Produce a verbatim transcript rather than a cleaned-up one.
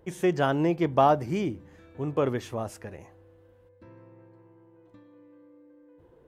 इससे जानने के बाद ही उन पर विश्वास करें।